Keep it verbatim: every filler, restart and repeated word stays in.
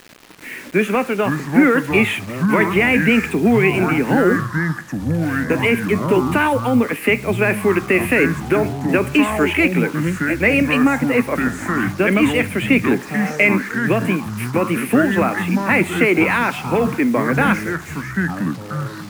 Dus wat er dan gebeurt is, wat jij denkt te horen in die hal, dat heeft een totaal ander effect als wij voor de tv. Dan, dat is verschrikkelijk. Nee, ik maak het even af. Dat is echt verschrikkelijk. En wat hij, wat hij vervolgens laat zien, hij is C D A's hoop in bange dagen.